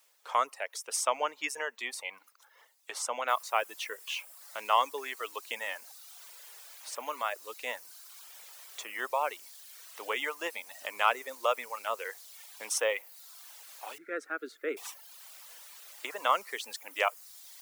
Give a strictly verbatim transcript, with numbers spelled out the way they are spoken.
context, the someone he's introducing is someone outside the church, a non-believer looking in. Someone might look in to your body, the way you're living, and not even loving one another, and say, all you guys have is faith. Even non-Christians can be out